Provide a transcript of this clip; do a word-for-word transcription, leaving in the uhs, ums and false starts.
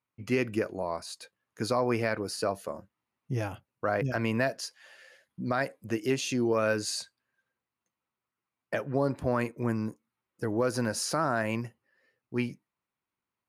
did get lost because all we had was cell phone. Yeah. Right. Yeah. I mean, that's my, the issue was at one point when there wasn't a sign, we,